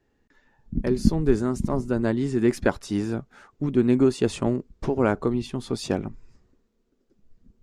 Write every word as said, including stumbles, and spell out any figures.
Elles sont des instances d'analyse et d'expertise, ou de négociation pour la commission sociale.